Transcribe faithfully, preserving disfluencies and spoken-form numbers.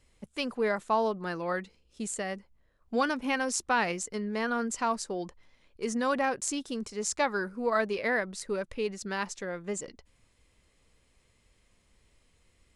"I think we are followed, my lord," he said. "One of Hanno's spies in Manon's household is no doubt seeking to discover who are the Arabs who have paid his master a visit."